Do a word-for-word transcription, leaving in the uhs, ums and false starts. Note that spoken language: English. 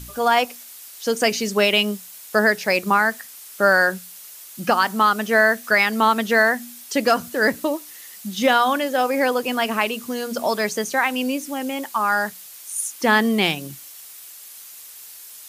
alike. She looks like she's waiting for her trademark for godmomager, grandmomager to go through. Joan is over here looking like Heidi Klum's older sister. I mean, these women are stunning.